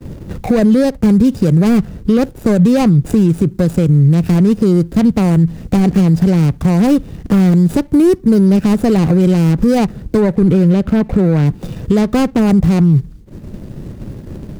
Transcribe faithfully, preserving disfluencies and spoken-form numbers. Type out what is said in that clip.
ควรเลือกแผ่นที่เขียนว่าลดโซเดียม สี่สิบเปอร์เซ็นต์ นะคะนี่คือขั้นตอนการอ่านฉลากขอให้อ่านสักนิดหนึ่งนะคะสละเวลาเพื่อตัวคุณเองและครอบครัวแล้วก็ตอนทำ